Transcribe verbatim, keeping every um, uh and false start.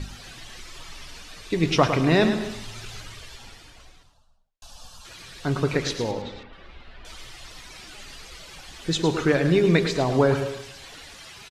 Give your track a name and click export. This will create a new mixdown with